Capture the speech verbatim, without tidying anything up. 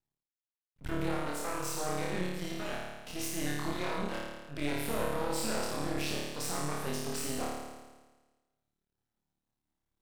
Programmets ansvariga utgivare, Kristina Colliander, ber förbehållslöst om ursäkt på samma Facebook-sida.